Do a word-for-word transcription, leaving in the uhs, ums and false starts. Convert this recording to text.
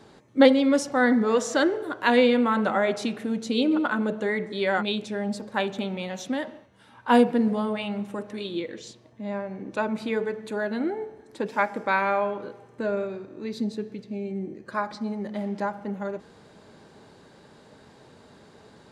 My name is Farron Wilson. I am on the R I T crew team. I'm a third year major in supply chain management. I've been blowing for three years, and I'm here with Jordan to talk about the relationship between Cochrane and D U F and how to